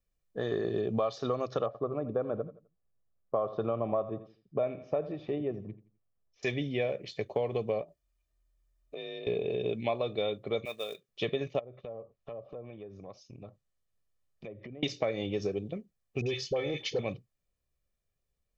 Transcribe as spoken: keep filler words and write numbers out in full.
Ee, Barcelona taraflarına gidemedim. Barcelona, Madrid. Ben sadece şey gezdim. Sevilla, işte Cordoba, ee, Malaga, Granada, Cebeli Tarık tara- taraflarını gezdim aslında. Yani Güney İspanya'yı gezebildim. Kuzey İspanya'ya çıkamadım.